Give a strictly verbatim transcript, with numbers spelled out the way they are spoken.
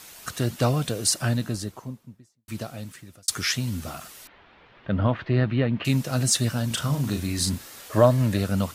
dauerte es einige Sekunden, bis ihm wieder einfiel, was geschehen war. Dann hoffte er wie ein Kind, alles wäre ein Traum gewesen. Ron wäre noch